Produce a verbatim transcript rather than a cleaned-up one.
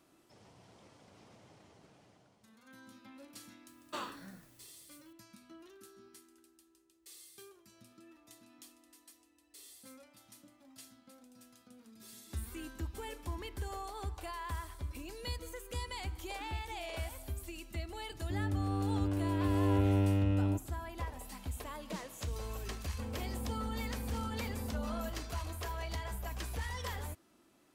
Si tu cuerpo me toca y me dices que me quieres, si te muerdo la boca, vamos a bailar hasta que salga el sol. El sol, el sol, el sol, vamos a bailar hasta que salga el sol.